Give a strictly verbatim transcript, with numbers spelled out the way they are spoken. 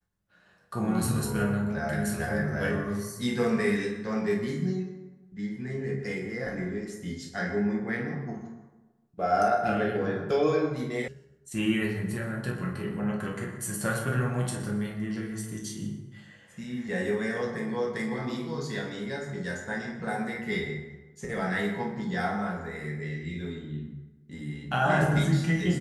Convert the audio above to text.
Como no se lo esperan a que Claro, se lo jueguen. claro, claro. Pues, Y donde, el- donde Disney, Disney le pegue a Lilo y Stitch algo muy bueno, uf, va a sí, recoger no. todo el dinero. Sí, definitivamente, porque, bueno, creo que se está esperando mucho también Lilo y Stitch y Sí, ya yo veo, tengo, tengo amigos y amigas que ya están en plan de que se van a ir con pijamas de, de Lilo y, y, y ah, no sé Stitch. qué